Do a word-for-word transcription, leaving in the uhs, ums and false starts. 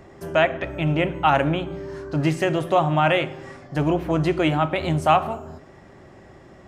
respect Indian army, तो जिससे दोस्तों हमारे झगड़ू फौजी को यहाँ पे इंसाफ